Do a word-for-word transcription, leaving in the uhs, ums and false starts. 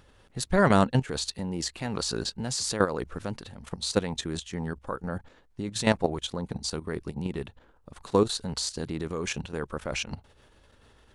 His paramount interest in these canvases necessarily prevented him from studying to his junior partner the example which Lincoln so greatly needed, of close and steady devotion to their profession.